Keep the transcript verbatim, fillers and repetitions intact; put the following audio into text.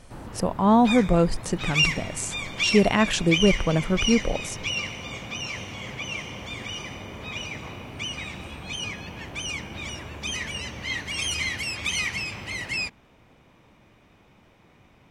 So all her boasts had come to this. She had actually whipped one of her pupils.